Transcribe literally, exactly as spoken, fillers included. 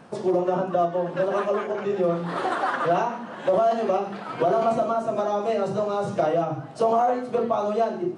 Kulang na handa ko. Nakakalungkot din yun. Yeah? Kaya nyo ba? Walang masama sa marami as long as kaya. So ang R H Bell, paano yan?